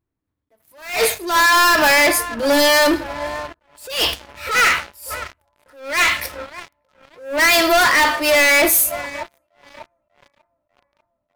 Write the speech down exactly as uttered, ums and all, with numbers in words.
The first flowers bloom. Shake hands. Crack. Rainbow appears.